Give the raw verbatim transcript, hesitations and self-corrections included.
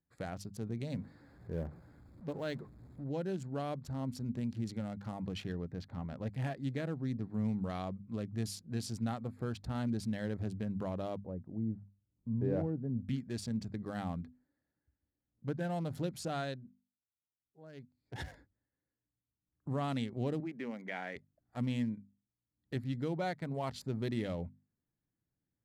facets of the game. Yeah. But, like, what does Rob Thompson think he's going to accomplish here with this comment? Like, ha- you got to read the room, Rob. Like, this this is not the first time this narrative has been brought up. Like, we've more yeah. than beat this into the ground. But then on the flip side, like, Ronnie, what are we doing, guy? I mean, if you go back and watch the video,